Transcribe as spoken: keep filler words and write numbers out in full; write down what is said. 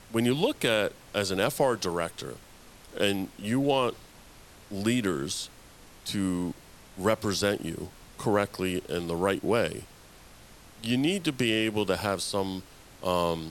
when you look at, as an F R director, and you want leaders to represent you correctly in the right way, you need to be able to have some um,